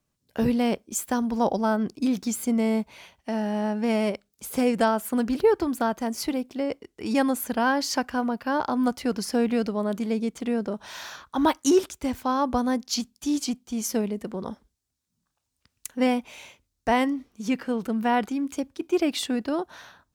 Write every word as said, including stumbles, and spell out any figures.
Öyle İstanbul'a olan ilgisini, eee, ve sevdasını biliyordum zaten. Sürekli yanı sıra şaka maka anlatıyordu, söylüyordu bana, dile getiriyordu. Ama ilk defa bana ciddi ciddi söyledi bunu ve ben yıkıldım. Verdiğim tepki direkt şuydu: